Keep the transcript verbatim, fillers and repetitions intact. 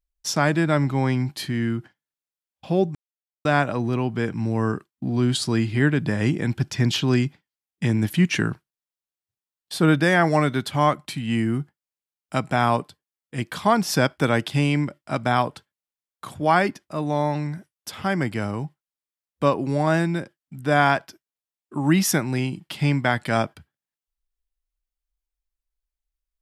decided I'm going to hold that a little bit more loosely here today and potentially in the future. So today I wanted to talk to you about a concept that I came about quite a long time ago, but one that recently came back up